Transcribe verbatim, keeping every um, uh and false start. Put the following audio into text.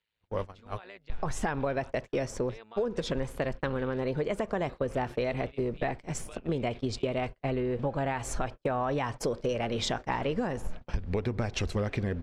hol vannak. A számból vetted ki a szót. Pontosan ezt szerettem volna mondani, hogy ezek a leghozzáférhetőbbek. Ezt minden kisgyerek előbogarázhatja a játszótéren is akár, igaz? Hát Bodo bácsot valakinek